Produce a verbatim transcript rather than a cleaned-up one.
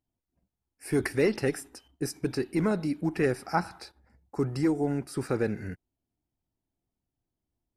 Für Quelltext ist bitte immer die U T F acht Kodierung zu verwenden.